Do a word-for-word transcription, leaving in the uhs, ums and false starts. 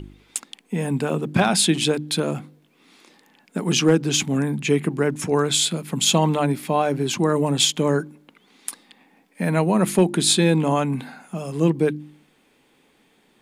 And uh, the passage that uh, that was read this morning, Jacob read for us uh, from Psalm ninety-five, is where I want to start. And I want to focus in on a little bit